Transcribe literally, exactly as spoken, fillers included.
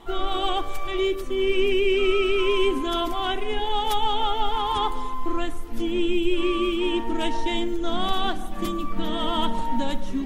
Прости, прощай, Настенька, дочу